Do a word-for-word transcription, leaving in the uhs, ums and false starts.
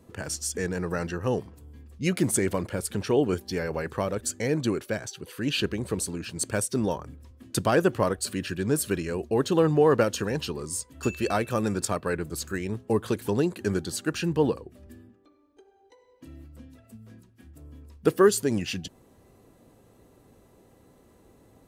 pests in and around your home. You can save on pest control with D I Y products and do it fast with free shipping from Solutions Pest and Lawn. To buy the products featured in this video or to learn more about tarantulas, click the icon in the top right of the screen or click the link in the description below. The first thing you should do